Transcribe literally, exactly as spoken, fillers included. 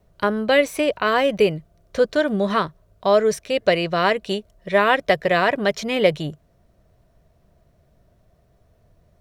अंबर से आए दिन, थुथुरमुंहा, और उसके परिवार की, रार तकरार मचने लगी।